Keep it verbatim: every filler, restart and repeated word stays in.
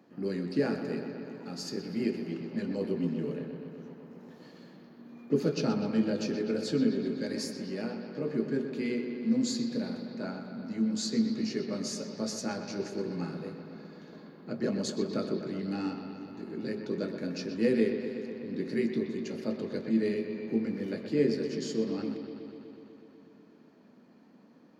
lo aiutiate a servirvi nel modo migliore. Lo facciamo nella celebrazione dell'Eucarestia proprio perché non si tratta di un semplice passaggio formale. Abbiamo ascoltato prima, letto dal cancelliere, un decreto che ci ha fatto capire come nella Chiesa ci sono anche